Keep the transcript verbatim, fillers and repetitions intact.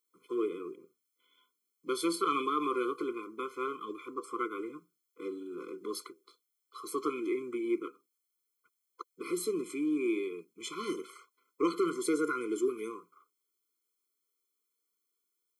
قوي قوي. بس يسطا انا بقى من الرياضات اللي بحبها فعلا او بحب اتفرج عليها الباسكت، خاصة ال إن بي إيه بقى. بحس ان في مش عارف روح تنافسية زاد عن اللزوم. يا